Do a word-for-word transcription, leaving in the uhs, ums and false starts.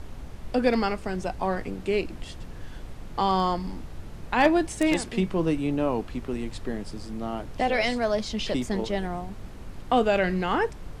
a good amount of friends that are engaged. Um, I would say just people that you know, people that you experience. Is not that are in relationships people. in general. Oh, that are not?